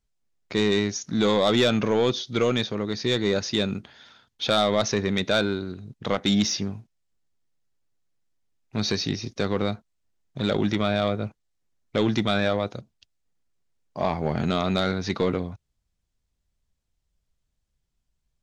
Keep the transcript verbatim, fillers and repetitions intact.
que es- lo, habían robots, drones o lo que sea que hacían ya bases de metal rapidísimo. No sé si, si te acordás. En la última de Avatar. La última de Avatar. Ah, bueno, anda al psicólogo.